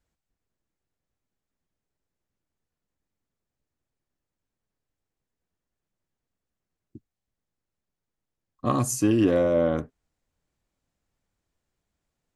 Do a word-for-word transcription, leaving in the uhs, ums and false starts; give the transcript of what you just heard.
Ah, sei, é.